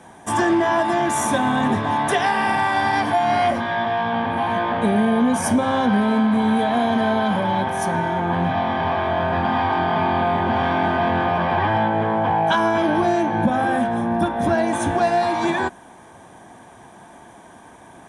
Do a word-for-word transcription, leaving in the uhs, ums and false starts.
Another Sunday in a small Indiana town. I went by the place where you